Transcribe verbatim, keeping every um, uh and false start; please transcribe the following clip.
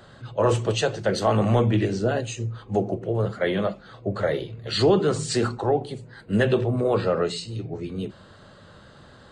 розпочати так звану мобілізацію в окупованих районах України. Жоден з цих кроків не допоможе Росії у війні.